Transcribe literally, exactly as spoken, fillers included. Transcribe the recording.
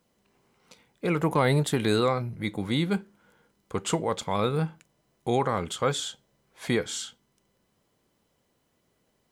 Eller du kan ringe til lederen Viggo Vive på toogtredive otteoghalvtreds firs.